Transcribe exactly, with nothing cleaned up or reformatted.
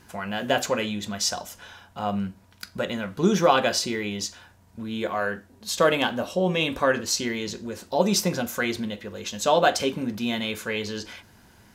for, and that, that's what I use myself. Um, but in the Blues Raga series, we are starting out the whole main part of the series with all these things on phrase manipulation. It's all about taking the D N A phrases